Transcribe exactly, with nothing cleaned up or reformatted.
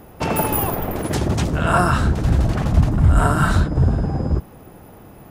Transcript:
Ah. Ah.